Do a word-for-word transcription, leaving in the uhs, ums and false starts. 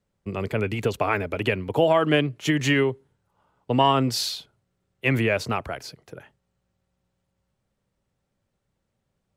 on the kind of details behind that. But again, Mecole Hardman, Juju, Lamons, M V S not practicing today.